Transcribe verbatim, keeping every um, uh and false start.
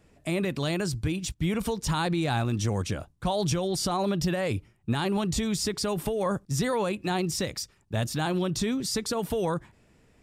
and Atlanta's beach, beautiful Tybee Island, Georgia. Call Joel Solomon today, nine one two, six oh four, oh eight nine six. That's nine one two, six oh four,